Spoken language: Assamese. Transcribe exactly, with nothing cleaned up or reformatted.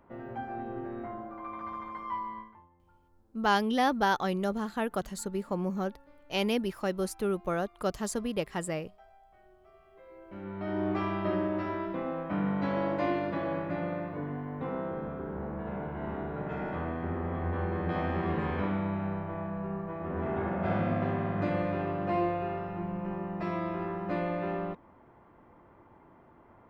বাংলা বা অন্য ভাষাৰ কথাছবিসমূহত এনে বিষয়বস্তুৰ ওপৰত কথাছবি দেখা যায়।